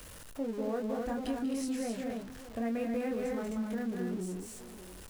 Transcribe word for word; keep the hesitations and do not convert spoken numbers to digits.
O Lord, wilt thou give me strength, that I may bear with mine infirmities?